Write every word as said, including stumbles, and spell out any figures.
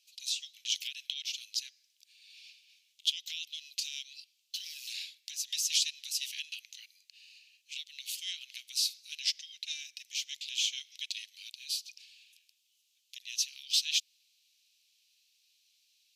dass Jugendliche gerade in Deutschland sehr zurückhaltend und ähm, pessimistisch sind, was sie verändern können. Ich glaube, noch früher gab es eine Studie, die mich wirklich äh, umgetrieben hat, ist, bin jetzt ja auch sechzehn.